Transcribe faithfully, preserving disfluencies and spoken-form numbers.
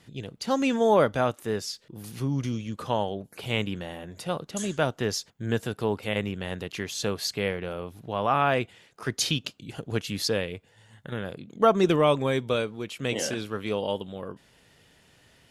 you know, tell me more about this voodoo you call Candyman. Tell tell me about this mythical Candyman that you're so scared of, while I critique what you say. I don't know, rub me the wrong way, but which makes yeah. his reveal all the more.